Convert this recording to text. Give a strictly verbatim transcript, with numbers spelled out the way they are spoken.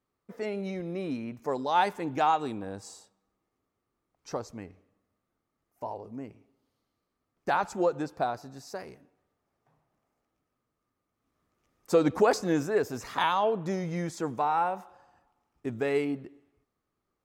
everything you need for life and godliness, trust me, follow me. That's what this passage is saying. So the question is this, is how do you survive, evade,